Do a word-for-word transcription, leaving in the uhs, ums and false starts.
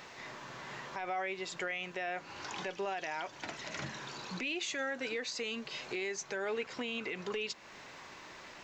I've already just drained the, the blood out. Be sure that your sink is thoroughly cleaned and bleached.